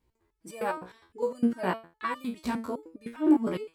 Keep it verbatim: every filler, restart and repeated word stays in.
जेराव गुबुनफोरा आलि बिथांखौ बिफां महरै